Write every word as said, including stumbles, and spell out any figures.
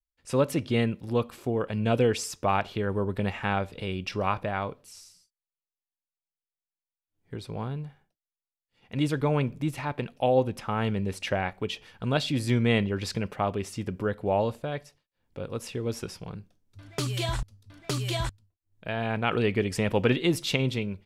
So let's again look for another spot here where we're going to have a dropout. Here's one. And these are going, these happen all the time in this track, which unless you zoom in, you're just going to probably see the brick wall effect. But let's hear, what's this one? Yeah. Yeah. Uh, not really a good example, but it is changing